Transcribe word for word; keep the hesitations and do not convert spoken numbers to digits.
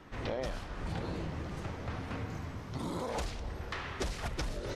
Damn.